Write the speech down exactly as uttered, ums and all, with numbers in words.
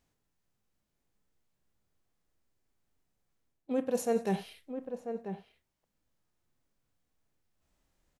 Muy presente, muy presente.